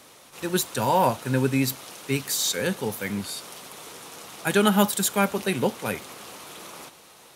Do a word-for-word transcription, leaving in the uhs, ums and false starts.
It was dark, and there were these big circle things. I don't know how to describe what they looked like.